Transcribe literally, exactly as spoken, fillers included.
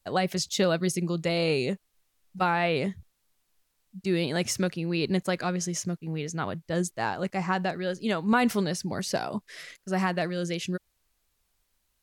life is chill every single day by doing like smoking weed. And it's like, obviously smoking weed is not what does that. Like I had that realization, you know, mindfulness more so, because I had that realization